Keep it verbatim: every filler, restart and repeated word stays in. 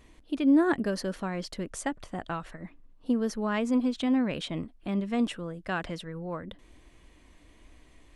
He did not go so far as to accept that offer. He was wise in his generation and eventually got his reward.